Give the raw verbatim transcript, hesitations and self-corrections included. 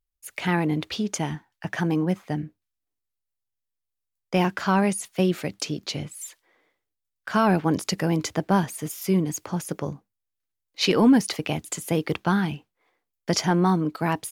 Karen and Peter are coming with them. They are Kara's favourite teachers. Kara wants to go into the bus as soon as possible. She almost forgets to say goodbye, but her mum grabs